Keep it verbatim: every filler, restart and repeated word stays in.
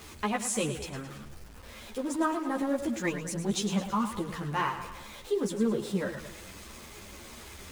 I have saved him. It was not another of the dreams in which he had often come back. He was really here.